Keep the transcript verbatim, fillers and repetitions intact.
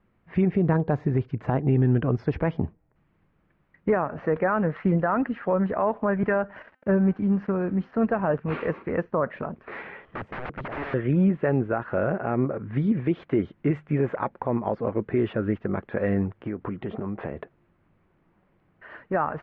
Vielen, vielen Dank, dass Sie sich die Zeit nehmen, mit uns zu sprechen. Ja, sehr gerne. Vielen Dank. Ich freue mich auch, mal wieder äh, mit Ihnen zu, mich zu unterhalten, mit S B S Deutschland. Das ist wirklich eine Riesensache. Ähm, wie wichtig ist dieses Abkommen aus europäischer Sicht im aktuellen geopolitischen Umfeld? Ja, es